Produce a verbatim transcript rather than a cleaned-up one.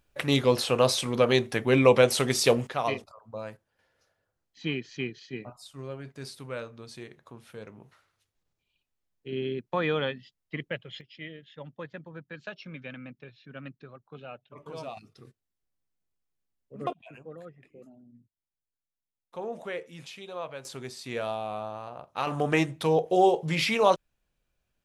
Nicholson, assolutamente, quello penso che sia un Sì, cult ormai. sì, sì, sì. Assolutamente stupendo, sì, confermo. E poi ora, ti ripeto, se, ci- se ho un po' di tempo per pensarci, mi viene in mente sicuramente qualcos'altro, però Qualcos'altro. horror Va bene. psicologico non... Comunque il cinema penso che sia al momento o vicino al